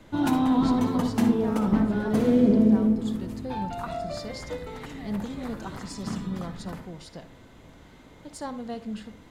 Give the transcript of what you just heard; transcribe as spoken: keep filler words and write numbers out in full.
Tussen de tweehonderdachtenzestig en driehonderdachtenzestig miljard zal kosten. Het samenwerkingsverdrag